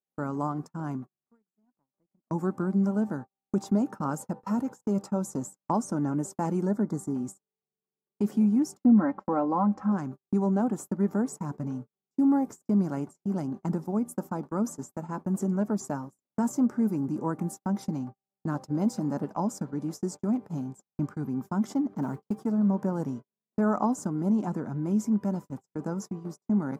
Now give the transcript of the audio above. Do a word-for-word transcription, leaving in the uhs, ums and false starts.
for a long time. Overburden the liver, which may cause hepatic steatosis, also known as fatty liver disease. If you use turmeric for a long time, you will notice the reverse happening. Turmeric stimulates healing and avoids the fibrosis that happens in liver cells, thus improving the organ's functioning. Not to mention that it also reduces joint pains, improving function and articular mobility. There are also many other amazing benefits for those who use turmeric